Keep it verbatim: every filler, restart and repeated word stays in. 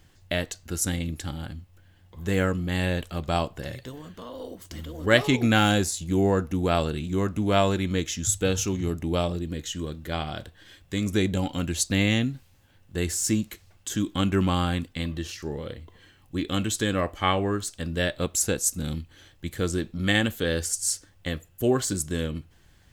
at the same time. They are mad about that. They're doing both. They're doing Recognize both. your duality. Your duality makes you special. Your duality makes you a god. Things they don't understand, they seek to undermine and destroy. We understand our powers, and that upsets them because it manifests and forces them